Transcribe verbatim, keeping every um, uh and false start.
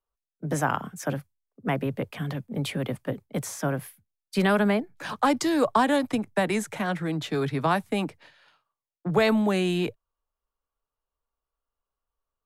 bizarre, sort of maybe a bit counterintuitive, but it's sort of, do you know what I mean? I do. I don't think that is counterintuitive. I think when we